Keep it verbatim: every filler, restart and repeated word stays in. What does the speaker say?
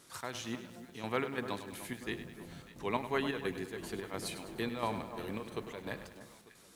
fragile, et on va le mettre dans une fusée pour l'envoyer avec des accélérations énormes vers une autre planète,